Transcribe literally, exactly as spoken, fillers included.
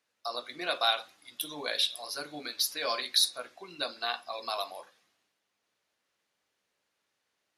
A la primera part, introdueix els arguments teòrics per condemnar el mal amor.